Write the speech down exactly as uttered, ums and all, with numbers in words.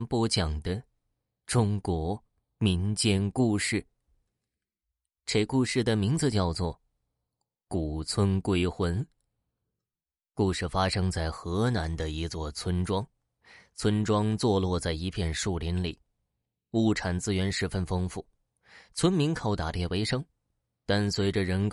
播讲的中国民间故事。这故事的名字叫做《古村鬼魂》。故事发生在河南的一座村庄，村庄坐落在一片树林里，物产资源十分丰富，村民靠打猎为生。但随着人